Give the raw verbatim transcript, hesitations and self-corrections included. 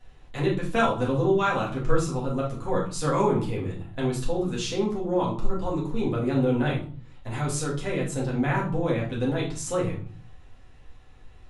And it befell that a little while after Perceval had left the court, Sir Owen came in, and was told of the shameful wrong put upon the queen by the unknown knight, and how Sir Kay had sent a mad boy after the knight to slay him.